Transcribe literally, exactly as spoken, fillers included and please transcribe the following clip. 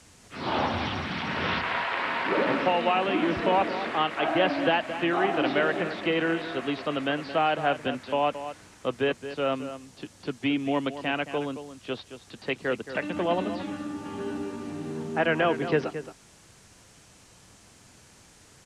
Paul Wiley, your thoughts on, I guess, that theory that American skaters, at least on the men's side, have been taught a bit um, to, to be more mechanical and just, just to take care of the technical elements? I don't know, because